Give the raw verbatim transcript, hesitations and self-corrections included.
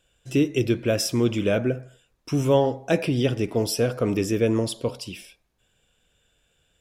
et de places modulables, pouvant accueillir des concerts comme des événements sportifs.